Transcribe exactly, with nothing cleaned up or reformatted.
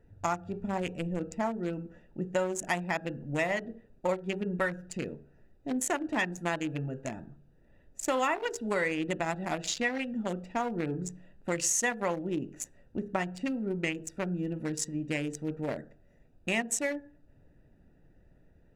occupy a hotel room with those I haven't wed or given birth to, and sometimes not even with them. So I was worried about how sharing hotel rooms for several weeks with my two roommates from university days would work. Answer: